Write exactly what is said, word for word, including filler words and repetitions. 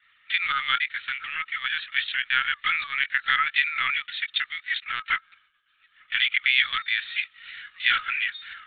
जिन महामारी के संक्रमण की वजह से विश्वविद्यालय बंद होने के कारण इन नवनियुक्त शिक्षकों की स्नातक यानी कि बी ए और बी एस सी या अन्य